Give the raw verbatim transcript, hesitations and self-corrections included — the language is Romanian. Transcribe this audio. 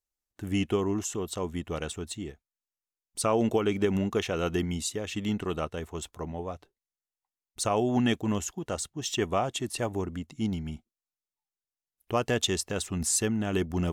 viitorul soț sau viitoarea soție. Sau un coleg de muncă și-a dat demisia și dintr-o dată ai fost promovat. Sau un necunoscut a spus ceva ce ți-a vorbit inimii. Toate acestea sunt semne ale